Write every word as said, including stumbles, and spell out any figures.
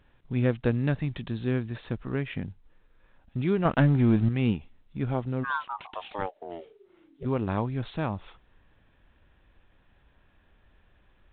We have done nothing to deserve this separation. And you are not angry with me. You have no reason to dislike me. You allow yourself.